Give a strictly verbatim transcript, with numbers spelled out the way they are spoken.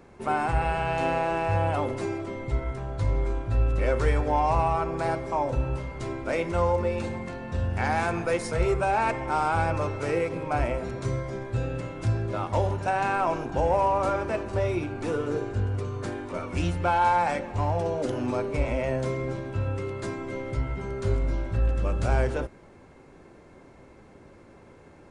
Found everyone at home, they know me, and they say that I'm a big man. The hometown boy that made good, well, he's back home again. But there's a